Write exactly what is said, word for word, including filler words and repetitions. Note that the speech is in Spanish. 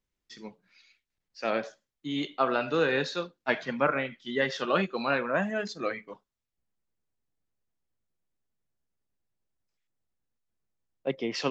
¿Sabes? Y hablando de eso, aquí en Barranquilla hay zoológico, man. ¿Alguna vez has ido al zoológico? Aquí hay